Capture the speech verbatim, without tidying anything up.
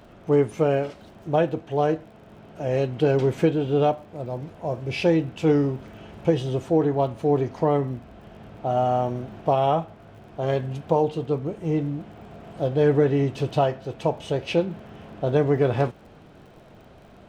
We've uh, made the plate and uh, we've fitted it up, and I'm, I've machined two pieces of forty-one forty chrome um, bar and bolted them in, and they're ready to take the top section, and then we're going to have